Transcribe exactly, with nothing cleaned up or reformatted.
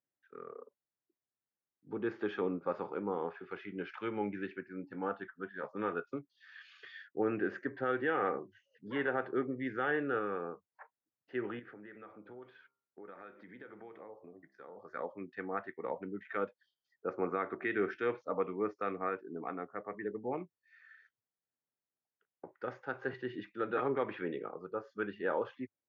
äh, buddhistische und was auch immer für verschiedene Strömungen, die sich mit diesen Thematik wirklich auseinandersetzen. Und es gibt halt, ja, jeder hat irgendwie seine Theorie vom Leben nach dem Tod oder halt die Wiedergeburt auch, ne, gibt's ja auch, ist ja auch eine Thematik oder auch eine Möglichkeit, dass man sagt, okay, du stirbst, aber du wirst dann halt in einem anderen Körper wiedergeboren. Ob das tatsächlich, ich glaube, daran glaube ich weniger. Also das würde ich eher ausschließen.